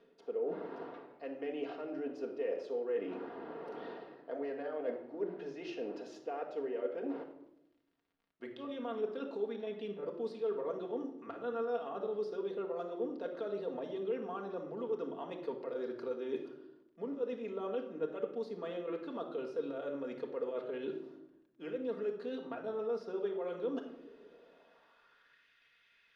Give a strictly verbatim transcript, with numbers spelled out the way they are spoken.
hospital and many hundreds of deaths already. And we are now in a good position to start to reopen. Victoria மாநிலத்தில் Covid nineteen தடுப்பூசிகள் வழங்கவும் மனநல ஆதரவு சேவைகள் வழங்கவும் தற்காலிக மையங்கள் மாநிலம் முழுவதும் அமைக்கப்படவிருக்கிறது. முன்பதிவு இல்லாமல் இந்த தடுப்பூசி மையங்களுக்கு மக்கள் செல்ல அனுமதிக்கப்படுவார்கள். இளைஞர்களுக்கு மனநல சேவை வழங்கும்